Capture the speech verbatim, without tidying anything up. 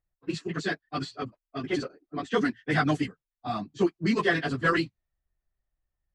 at least forty percent of the, of, of the cases amongst children, they have no fever. Um, so we look at it as a very